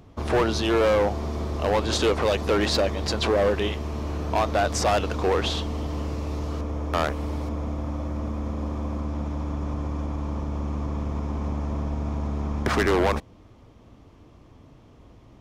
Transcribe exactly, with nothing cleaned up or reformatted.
four zero, uh, we'll just do it for like thirty seconds since we're already on that side of the course. Alright. If we do a one